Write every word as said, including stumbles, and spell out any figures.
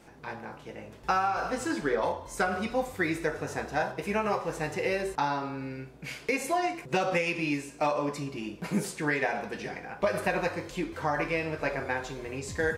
I'm not kidding. Uh, this is real. Some people freeze their placenta. If you don't know what placenta is, um, it's like the baby's uh, O T D straight out of the vagina. But instead of like a cute cardigan with like a matching mini skirt,